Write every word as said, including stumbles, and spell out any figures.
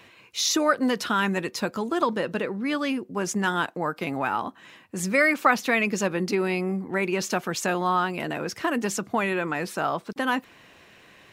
shorten the time that it took a little bit, but it really was not working well. It was very frustrating because I've been doing radio stuff for so long and I was kind of disappointed in myself. But then I